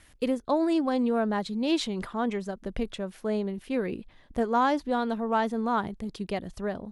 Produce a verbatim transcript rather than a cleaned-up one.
It is only when your imagination conjures up the picture of flame and fury that lies beyond the horizon line that you get a thrill.